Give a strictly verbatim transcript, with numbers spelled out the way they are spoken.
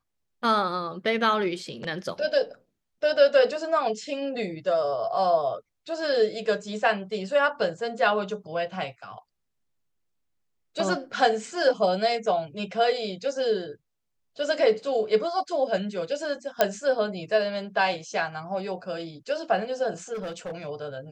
嗯嗯，背包旅行那种。对对对对对，就是那种轻旅的，呃，就是一个集散地，所以它本身价位就不会太高。就是哦，很适合那种你可以就是就是可以住，也不是说住很久，就是很适合你在那边待一下，然后又可以就是反正就是很适合穷游的人